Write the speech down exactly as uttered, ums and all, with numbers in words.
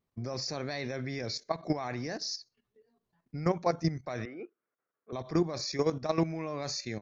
del Servei de Vies Pecuàries no pot impedir l'aprovació de l'homologació.